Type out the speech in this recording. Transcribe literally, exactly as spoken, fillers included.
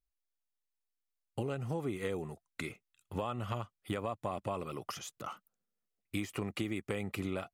Olen hovieunukki, vanha ja vapaa palveluksesta. Istun kivipenkillä